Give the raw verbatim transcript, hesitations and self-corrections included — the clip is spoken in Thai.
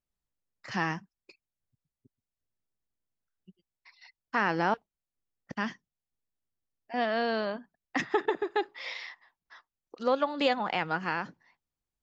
ค่ะค่ะแล้วคะเออเออรถโรงเรียนของแอมนะคะ